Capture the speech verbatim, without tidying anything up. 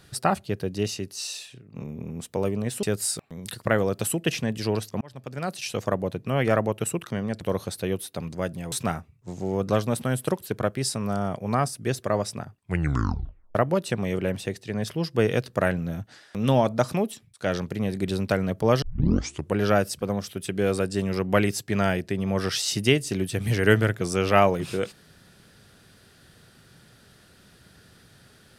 ставки, это десять с половиной суток. Как правило, это суточное дежурство. Можно по двенадцать часов работать, но я работаю сутками, мне которых остается там два дня сна. В должностной инструкции прописано у нас без права сна. Мы не можем. В работе мы являемся экстренной службой, это правильно. Но отдохнуть, скажем, принять горизонтальное положение, что полежать, потому что у тебя за день уже болит спина, и ты не можешь сидеть, или у тебя межреберка зажала, и ты...